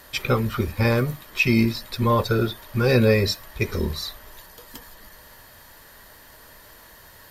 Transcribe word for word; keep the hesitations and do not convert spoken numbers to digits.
Which comes with ham, cheese, tomatoes, mayonnaise, pickles.